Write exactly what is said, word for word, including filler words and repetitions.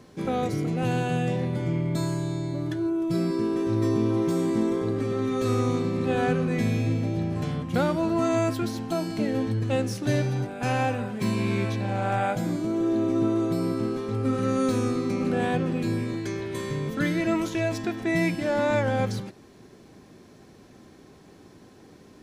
Cross the line, ooh, Natalie. Troubled words were spoken and slipped out of reach. Ah, ooh, ooh, Natalie. Freedom's just a figure of speech.